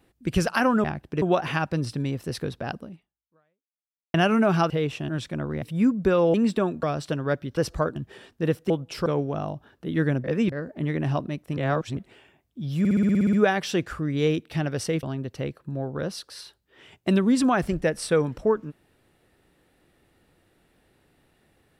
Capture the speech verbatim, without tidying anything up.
because I don't know but what happens to me if this goes badly. And I don't know how the patient is going to react. If you build things don't trust and a reputation, this partner, that if things go well, that you're going to be there and you're going to help make things out. You, you, you actually create kind of a safe feeling to take more risks. And the reason why I think that's so important